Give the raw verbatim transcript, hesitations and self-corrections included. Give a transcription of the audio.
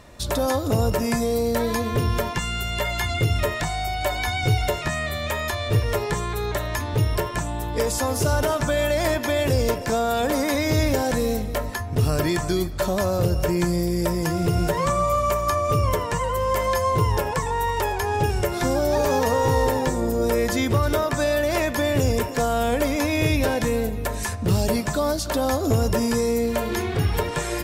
ए संसार बेले बेले कालियारे भारी दुख दिए। ए जीवन बेले बेले कालियारे भारी कष्ट दिए।